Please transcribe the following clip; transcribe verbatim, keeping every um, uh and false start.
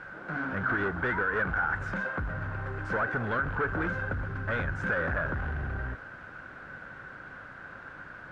and create bigger impacts, so I can learn quickly and stay ahead.